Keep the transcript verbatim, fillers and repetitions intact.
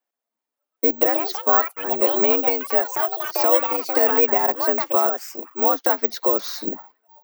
It runs far and maintains a southeasterly direction for most of its course.